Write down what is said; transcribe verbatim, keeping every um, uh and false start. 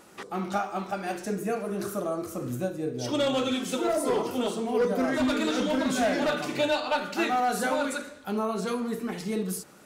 غنبقى غنبقى معاك حتى مزيان غادي نخسر غنخسر بزاف ديال الناس. شكون هما هذو اللي بزاف خسروا؟ شكون هما؟ ما كاينش جمهور. راه قلت لك انا راه قلت لك انا رجاوي انا رجاوي ما يسمحش لي نلبس